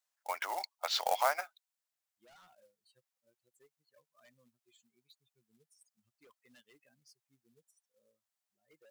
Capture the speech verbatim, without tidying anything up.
Und du? Hast du auch eine? Ja, äh, ich habe äh, tatsächlich auch eine und habe die schon ewig nicht mehr benutzt und habe die auch generell gar nicht so viel benutzt, äh, leider.